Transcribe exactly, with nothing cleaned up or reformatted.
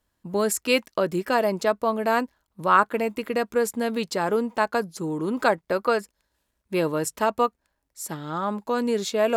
बसकेंत अधिकाऱ्यांच्या पंगडान वांकडे तिकडे प्रस्न विचारून ताका झोडून काडटकच वेवस्थापक सामको निरशेलो.